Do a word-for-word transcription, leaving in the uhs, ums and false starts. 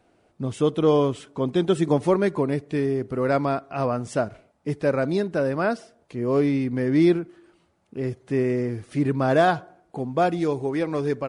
Nosotros contentos y conformes con este programa Avanzar. Esta herramienta además que hoy MEVIR este, firmará con varios gobiernos departamentales